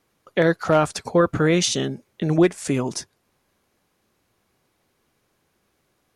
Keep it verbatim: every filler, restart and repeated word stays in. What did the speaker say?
Aircraft Corporation in Whitfield.